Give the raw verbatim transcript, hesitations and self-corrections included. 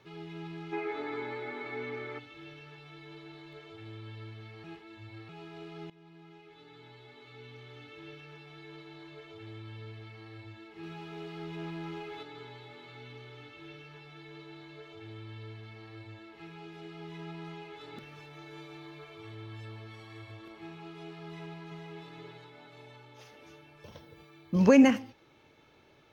Buenas